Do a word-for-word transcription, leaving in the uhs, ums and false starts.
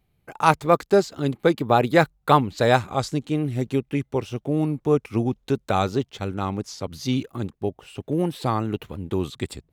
اتھ وقتس أنٛدۍ پٔکۍ واریاہ کم سیاح آسنہٕ کِنۍ ہیٚکِو تُہۍ پُرسکوٗن پٲٹھۍ روٗد تہٕ تازٕ چھلنہٕ آمٕژ سبزی أنٛدۍ پٔکۍ سکوٗن سان لُطف اندوز گٔژھِتھ۔